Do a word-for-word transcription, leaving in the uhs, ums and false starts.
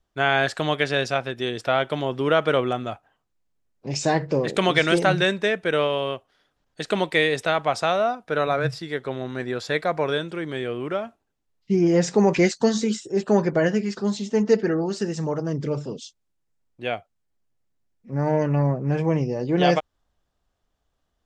Nada, es como que se deshace, tío. Y está como dura pero blanda. Es Exacto, como que es no está al que dente, pero es como que está pasada, pero a la vez sigue como medio seca por dentro y medio dura. sí, es como que es consis- es como que parece que es consistente, pero luego se desmorona en trozos. Ya. No, no, no es buena idea. Yo Y una vez,